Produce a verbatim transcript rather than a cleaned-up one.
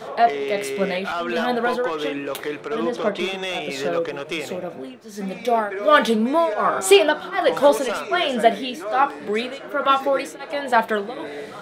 epic explanation behind the resurrection. In this particular episode, he sort of leaves us in the dark, wanting more. See, in the pilot, Coulson explains that he stopped breathing for about forty seconds after Logan.